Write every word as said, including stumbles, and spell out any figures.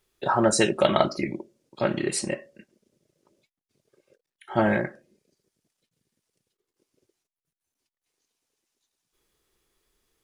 話せるかなっていう感じですね。はい。